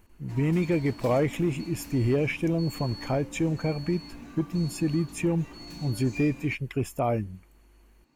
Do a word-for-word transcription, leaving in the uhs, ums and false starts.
Weniger gebräuchlich ist die Herstellung von Calciumcarbid, Hüttensilizium und synthetischen Kristallen.